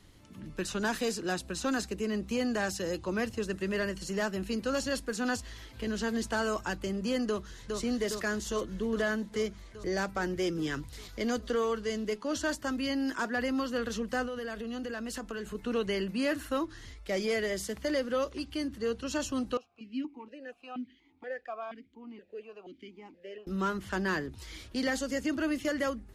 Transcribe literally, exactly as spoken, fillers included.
personajes, las personas que tienen tiendas, eh, comercios de primera necesidad, en fin, todas esas personas que nos han estado atendiendo sin descanso durante la pandemia. En otro orden de cosas, también hablaremos del resultado de la reunión de la Mesa por el Futuro del Bierzo, que ayer eh, se celebró y que, entre otros asuntos, pidió coordinación para acabar con el cuello de botella del Manzanal. Y la Asociación Provincial de Autónomos